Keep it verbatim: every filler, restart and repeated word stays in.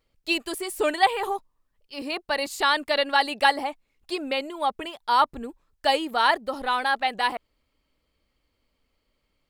ਕੀ ਤੁਸੀਂ ਸੁਣ ਰਹੇ ਹੋ? ਇਹ ਪਰੇਸ਼ਾਨ ਕਰਨ ਵਾਲੀ ਗੱਲ ਹੈ ਕੀ ਮੈਨੂੰ ਆਪਣੇ ਆਪ ਨੂੰ ਕਈ ਵਾਰ ਦੁਹਰਾਉਣਾ ਪੈਂਦਾ ਹੈ।